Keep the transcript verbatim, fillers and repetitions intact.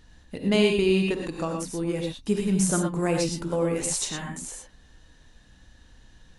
It may be that the gods will yet give him some great and glorious chance.